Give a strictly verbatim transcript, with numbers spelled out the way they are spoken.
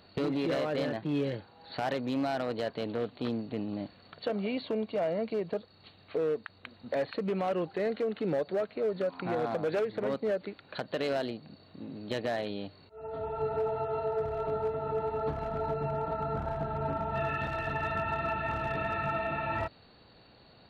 भी रहते हैं, सारे बीमार हो जाते हैं दो तीन दिन में। अच्छा, हम यही सुन के आए हैं कि इधर ऐसे बीमार होते हैं कि उनकी मौत वाकई हो जाती है। हाँ, वजह भी समझ नहीं आती। खतरे वाली जगह है ये।